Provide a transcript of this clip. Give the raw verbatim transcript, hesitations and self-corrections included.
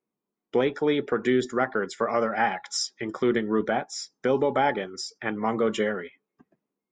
Blakely produced records for other acts, including Rubettes, Bilbo Baggins, and Mungo Jerry.